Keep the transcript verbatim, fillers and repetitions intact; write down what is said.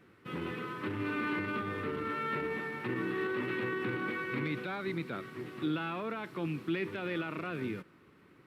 Mitad y mitad. La hora completa de la radio.